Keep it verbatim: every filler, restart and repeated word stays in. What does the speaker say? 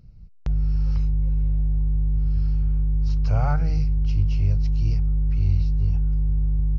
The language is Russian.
старые чеченские песни.